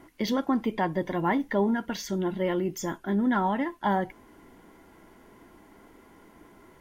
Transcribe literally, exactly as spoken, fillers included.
és la quantitat de treball que una persona realitza en una hora a